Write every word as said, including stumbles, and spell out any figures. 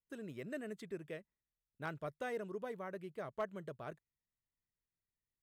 இதுல நீ என்ன நினைச்சுட்டு இருக்க? நான் பத்தாயிரம் ரூபாய் வாடகைக்கு அபார்ட்மெண்ட்ட பார்க்க